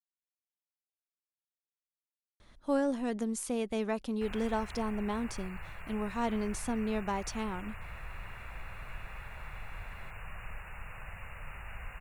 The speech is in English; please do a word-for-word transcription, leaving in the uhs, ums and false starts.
Hoyle heard them say they reckon you'd lit off down the mountain and were hiding in some nearby town.